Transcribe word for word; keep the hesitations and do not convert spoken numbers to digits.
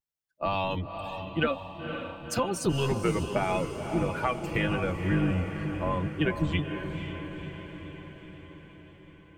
Um, you know, tell us a little bit about, you know, how Canada really, um, you know, 'cause you